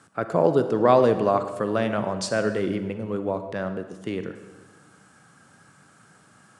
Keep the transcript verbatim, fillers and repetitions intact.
I called at the Raleigh block for Lena on Saturday evening and we walked down to the theater.